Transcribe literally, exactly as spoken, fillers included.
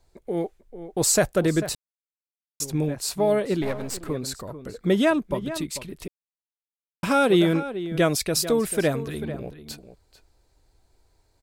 och, och, och sätta det betyg som motsvarar elevens kunskaper med hjälp av betygskriterier. Det här är ju en ganska stor förändring mot